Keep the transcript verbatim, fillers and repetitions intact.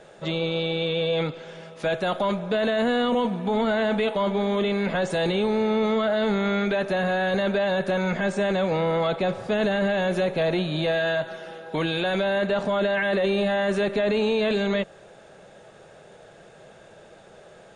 فتقبلها ربها بقبول حسن وأنبتها نباتا حسنا وكفلها زكريا كلما دخل عليها زكريا المحراب